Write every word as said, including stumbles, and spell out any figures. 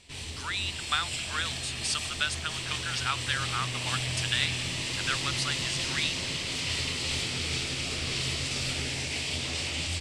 Green Mountain Grills, some of the best pellet cookers out there on the market today, and their website is green